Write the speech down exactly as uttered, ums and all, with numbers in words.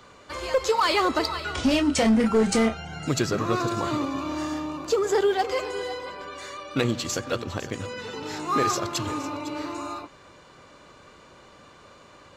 तो क्यों आया यहाँ पर? हेमचंद्र गुर्जर। मुझे जरूरत है तुम्हारी। क्यों जरूरत है? नहीं जी सकता तुम्हारे बिना, मेरे साथ चलो।